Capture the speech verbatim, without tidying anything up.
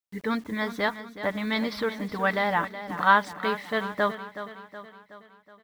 Bdunt Maziɣ, err iman-is ur tent-twala ara, dɣa Aṛesqi yeffer ddaw